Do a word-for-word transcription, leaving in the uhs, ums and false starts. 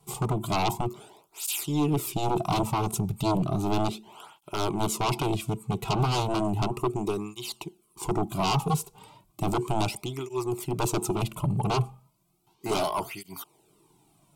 Fotografen viel, viel einfacher zu bedienen. Also wenn ich äh, mir vorstelle, ich würde eine Kamera jemandem in die Hand drücken, der nicht Fotograf ist, der wird mit einer spiegellosen viel besser zurechtkommen, oder? Ja, auf jeden Fall.